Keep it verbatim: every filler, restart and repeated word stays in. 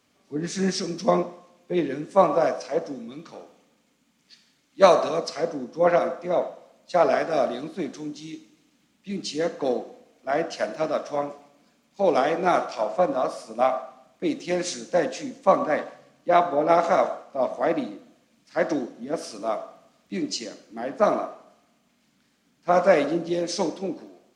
浑身生疮，被人放在财主门口，要得财主桌上掉下来的零碎充饥，并且狗来舔他的疮。后来那讨饭的死了，被天使带去放在亚伯拉罕的怀里，财主也死了，并且埋葬了。他在阴间受痛苦，